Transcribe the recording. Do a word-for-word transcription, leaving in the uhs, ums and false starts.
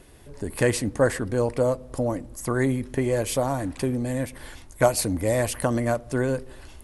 The casing pressure built up zero point three P S I in two minutes. Got some gas coming up through it.